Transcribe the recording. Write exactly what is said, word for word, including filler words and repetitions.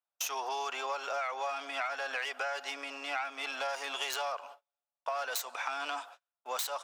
الشهور والأعوام على العباد من نعم الله الغزار. قال سبحانه: وسخر